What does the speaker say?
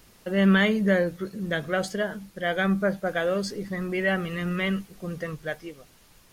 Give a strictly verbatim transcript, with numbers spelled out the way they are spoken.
Sabem ai del, del claustre, pregant pels pecadors i fent vida eminentment contemplativa.